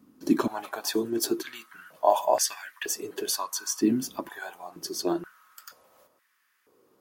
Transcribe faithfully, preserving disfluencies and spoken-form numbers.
die Kommunikation mit Satelliten, auch außerhalb des Intelsat-Systems, abgehört worden zu sein.